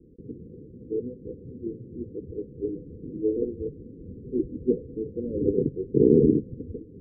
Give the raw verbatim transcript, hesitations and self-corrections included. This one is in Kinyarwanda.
domin da su ne su da ƙarfi da yawar da su iya da suna da ƙarfi